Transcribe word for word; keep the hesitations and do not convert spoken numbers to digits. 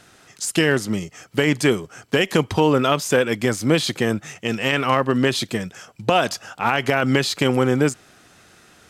Scares me. They do. They can pull an upset against Michigan in Ann Arbor, Michigan. But I got Michigan winning this.